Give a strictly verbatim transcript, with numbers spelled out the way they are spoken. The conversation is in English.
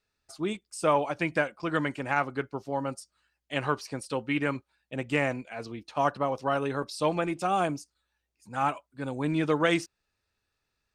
week. So I think that Kligerman can have a good performance and Herbst can still beat him. And again, as we've talked about with Riley Herbst so many times, he's not going to win you the race